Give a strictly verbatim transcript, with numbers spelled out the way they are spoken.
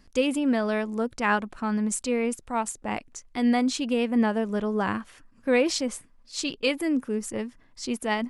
Daisy Miller looked out upon the mysterious prospect, and then she gave another little laugh. "Gracious, she is inclusive," she said.